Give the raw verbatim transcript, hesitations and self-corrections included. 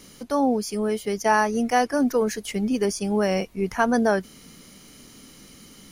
动物行为学家应该更重视群体的行为与它们的